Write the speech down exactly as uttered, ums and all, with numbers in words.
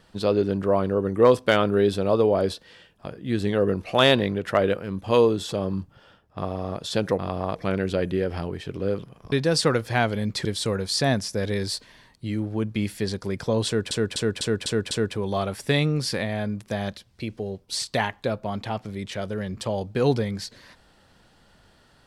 other than drawing urban growth boundaries and otherwise uh, using urban planning to try to impose some uh, central uh, planner's idea of how we should live. It does sort of have an intuitive sort of sense that is, you would be physically closer to, to, to, to, to, to a lot of things, and that people stacked up on top of each other in tall buildings